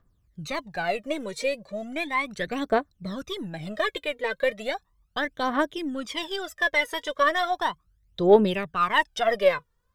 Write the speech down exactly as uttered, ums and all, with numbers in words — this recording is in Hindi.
जब गाइड ने मुझे एक घूमने लायक जगह का बहुत ही महंगा टिकट लाकर दिया और कहा कि मुझे ही उसका पैसा चुकाना होगा, तो मेरा पारा चढ़ गया।